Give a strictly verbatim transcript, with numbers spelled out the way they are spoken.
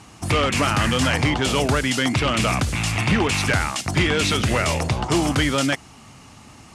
Third round and the heat has already been turned up. Hewitt's down. Pierce as well. Who'll be the next?